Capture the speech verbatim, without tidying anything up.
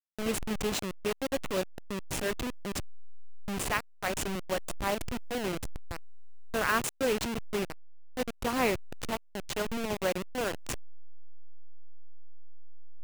In this condition, given the choice between searching and sacrificing what is highest and holiest to God, her aspiration to freedom, her desire to protect her children already hers.